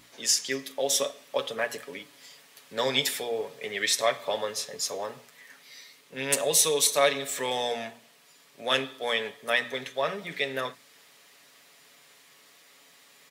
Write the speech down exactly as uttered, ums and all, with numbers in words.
is killed also automatically. No need for any restart commands and so on. Mm, also, starting from one point nine point one, you can now